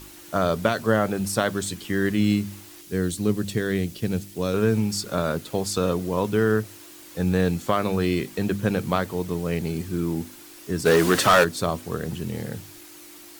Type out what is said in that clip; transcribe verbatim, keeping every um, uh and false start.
uh, background in cybersecurity. There's libertarian Kenneth Blevins, uh, Tulsa welder, and then finally independent Michael Delaney, who is a retired software engineer.